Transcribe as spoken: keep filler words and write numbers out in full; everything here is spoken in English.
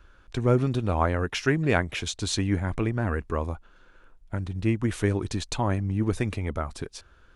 De Roland and I are extremely anxious to see you happily married, brother, and indeed we feel it is time you were thinking about it.